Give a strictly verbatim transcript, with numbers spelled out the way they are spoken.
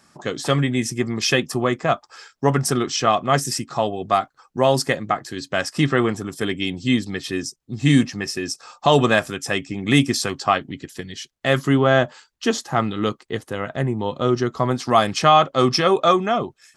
coach. Somebody needs to give him a shake to wake up. Robinson looks sharp. Nice to see Colwill back. Rolls getting back to his best. Kiefer went to the Philogene. Hughes misses. Huge misses. Hull were there for the taking. League is so tight we could finish everywhere. Just having a look if there are any more Ojo comments. Ryan Chard. Ojo? Oh no.